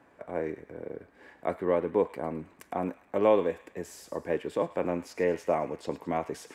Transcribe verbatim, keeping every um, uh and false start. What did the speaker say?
I uh, I could write a book, and and a lot of it is arpeggios up and then scales down with some chromatics.